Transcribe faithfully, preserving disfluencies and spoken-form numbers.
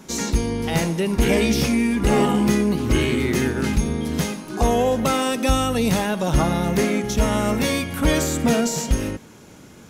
And in case you didn't hear, oh by golly, have a holly jolly Christmas.